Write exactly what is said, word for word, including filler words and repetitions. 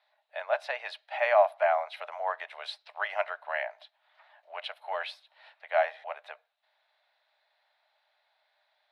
And let's say his payoff balance for the mortgage was three hundred grand, which of course the guy wanted to